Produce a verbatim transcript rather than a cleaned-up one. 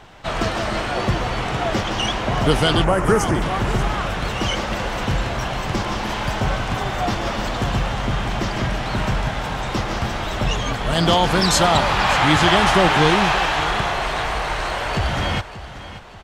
Defended by Christie. Randolph inside. He's against Oakley.